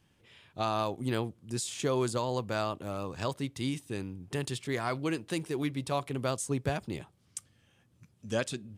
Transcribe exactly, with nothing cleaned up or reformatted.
Uh, you know, this show is all about uh, healthy teeth and dentistry. I wouldn't think that we'd be talking about sleep apnea. That's a